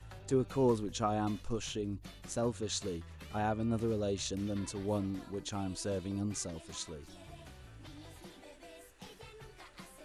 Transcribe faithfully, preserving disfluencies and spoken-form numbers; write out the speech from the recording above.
to a cause which I am pushing selfishly, I have another relation than to one which I am serving unselfishly.